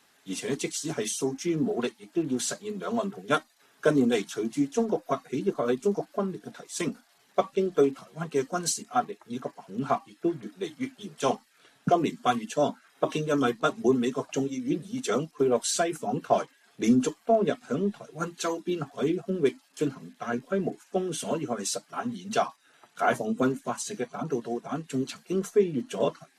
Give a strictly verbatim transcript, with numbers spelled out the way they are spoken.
而且即使係訴諸武力，亦都要實現兩岸統一。近年嚟，隨住中國崛起以及係中國軍力嘅提升，北京對台灣嘅軍事壓力以及恐嚇亦都越嚟越嚴重。今年八月初，北京因為不滿美國眾議院議長佩洛西訪台，連續多日響台灣周邊海空域進行大規模封鎖以及係實彈演習。解放軍發射嘅彈道導彈仲曾經飛越咗台